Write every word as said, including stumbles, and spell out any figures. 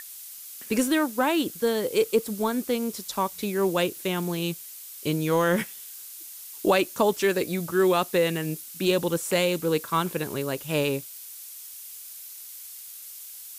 Because they're right. The it, it's one thing to talk to your white family in your white culture that you grew up in and be able to say really confidently, like, hey,